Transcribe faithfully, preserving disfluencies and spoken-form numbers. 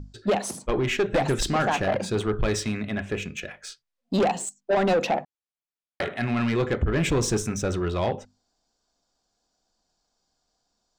Yes. But we should think yes, of smart exactly. checks as replacing inefficient checks. Yes, or no check. Right. And when we look at provincial assistance as a result,